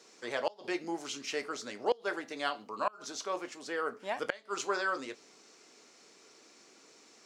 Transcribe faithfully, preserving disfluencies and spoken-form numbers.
They had all the big movers and shakers, and they rolled everything out, and Bernard Zyskovich was there, and yeah. the bankers were there, and the